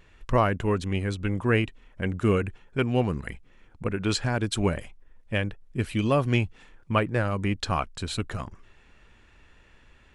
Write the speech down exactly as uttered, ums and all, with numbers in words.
Pride towards me has been great and good and womanly, but it has had its way, and, if you love me, might now be taught to succumb.